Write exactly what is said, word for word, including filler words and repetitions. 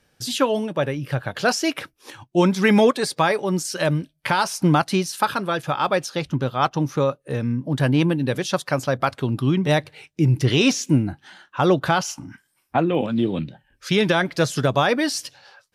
Sicherung bei der I K K Klassik. Und remote ist bei uns ähm, Carsten Mattis, Fachanwalt für Arbeitsrecht und Beratung für ähm, Unternehmen in der Wirtschaftskanzlei Badke und Grünberg in Dresden. Hallo Carsten. Hallo in die Runde. Vielen Dank, dass du dabei bist.